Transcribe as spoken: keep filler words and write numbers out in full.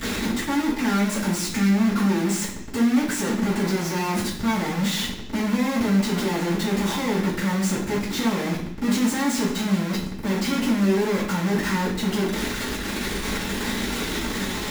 twenty pounds of strained grease, then mix it with the dissolved potash, and roll them together till the whole becomes a thick jelly, which is ascertained by taking a little of it out to get